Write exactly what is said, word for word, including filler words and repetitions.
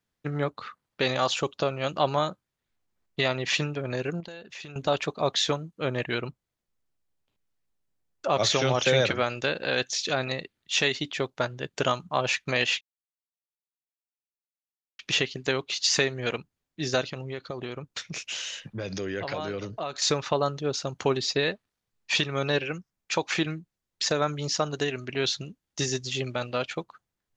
Film yok. Beni az çok tanıyorsun ama yani film de öneririm de film daha çok aksiyon öneriyorum. Aksiyon Aksiyon var çünkü severim. bende. Evet yani şey hiç yok bende. Dram, aşk, meşk bir şekilde yok. Hiç sevmiyorum. İzlerken uyuyakalıyorum. Ben de Ama uyuyakalıyorum. aksiyon falan diyorsan polisiye film öneririm. Çok film seven bir insan da değilim biliyorsun. Diziciyim ben daha çok.